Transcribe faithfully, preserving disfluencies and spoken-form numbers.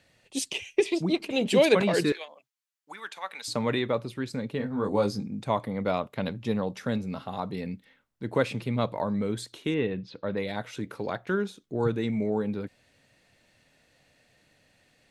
Just we, you can enjoy the cards you own. We were talking to somebody about this recently. I can't remember what it was, and talking about kind of general trends in the hobby. And the question came up, are most kids, are they actually collectors, or are they more into the